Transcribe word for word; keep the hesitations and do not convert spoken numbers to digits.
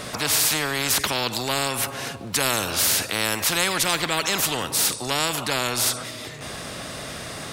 this series called Love Does. And today we're talking about influence. Love does